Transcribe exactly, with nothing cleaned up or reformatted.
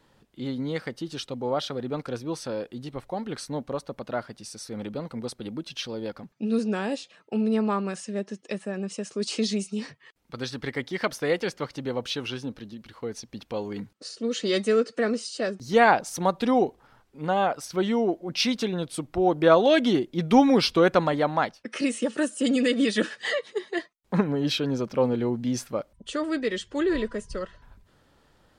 и не хотите, чтобы у вашего ребенка разбился Эдипов комплекс, ну, просто потрахайтесь со своим ребенком, господи, будьте человеком. Ну, знаешь, у меня мама советует это на все случаи жизни. Подожди, при каких обстоятельствах тебе вообще в жизни при- приходится пить полынь? Слушай, я делаю это прямо сейчас. Я смотрю на свою учительницу по биологии и думаю, что это моя мать. Крис, я просто тебя ненавижу. Мы еще не затронули убийство. Че выберешь, пулю или костер?